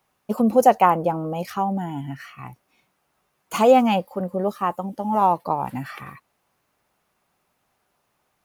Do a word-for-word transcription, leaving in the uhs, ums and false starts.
นี่คุณผู้จัดการยังไม่เข้ามาค่ะถ้ายังไงคุณคุณลูกค้าต้องต้องรอก่อนนะคะ